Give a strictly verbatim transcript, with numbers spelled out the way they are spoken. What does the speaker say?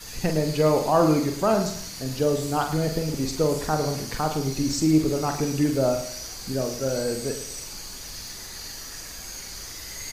and then Joe are really good friends, and Joe's not doing anything, but he's still kind of under contract with D C, but they're not going to do the, you know, the, the